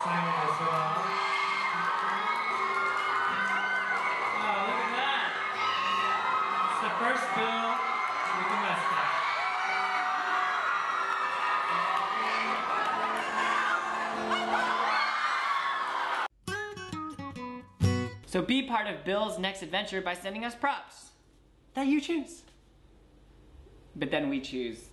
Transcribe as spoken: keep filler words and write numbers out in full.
First bill with the mustache. So be part of Bill's next adventure by sending us props that you choose. But then we choose